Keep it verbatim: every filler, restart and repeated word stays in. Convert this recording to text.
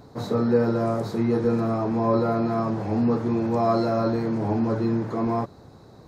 सल्ली अला सय्यदना मौलाना मुहम्मद व अला आलि मुहम्मदिन कमा